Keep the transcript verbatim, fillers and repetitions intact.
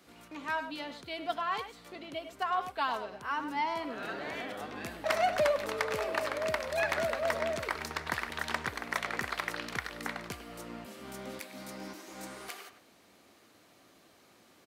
Herr, wir stehen bereit für die nächste Aufgabe. Amen. Amen.